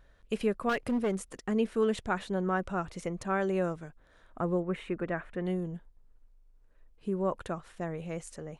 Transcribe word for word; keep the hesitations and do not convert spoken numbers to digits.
If you're quite convinced that any foolish passion on my part is entirely over, I will wish you good afternoon." He walked off very hastily.